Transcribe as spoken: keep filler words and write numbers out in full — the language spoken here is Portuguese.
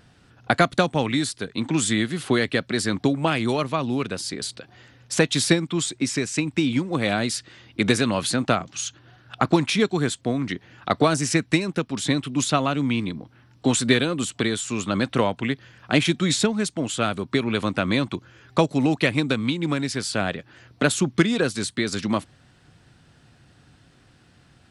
A capital paulista, inclusive, foi a que apresentou o maior valor da cesta, setecentos e sessenta e um reais e dezenove centavos. A quantia corresponde a quase setenta por cento do salário mínimo. Considerando os preços na metrópole, a instituição responsável pelo levantamento calculou que a renda mínima necessária para suprir as despesas de uma